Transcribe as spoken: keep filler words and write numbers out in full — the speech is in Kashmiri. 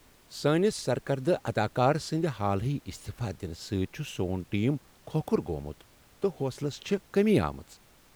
سٲنس سرکردٕ اداکار سٕنٛد حالٕے استعفا دنہٕ سۭتۍ چھ سون ٹیم کھوکھر گوٚمت تہٕ حوصلس چھےٚ کمی آمٕژ۔